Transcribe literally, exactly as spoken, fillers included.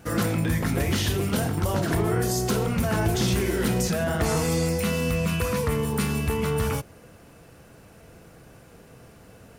Indignation that my words don't match your town.